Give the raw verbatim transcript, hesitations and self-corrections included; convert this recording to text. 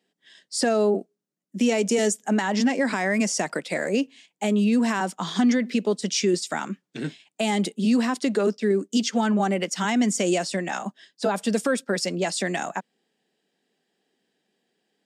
So the idea is, imagine that you're hiring a secretary and you have a hundred people to choose from. Mm-hmm. And you have to go through each one one at a time and say yes or no. So after the first person, yes or no.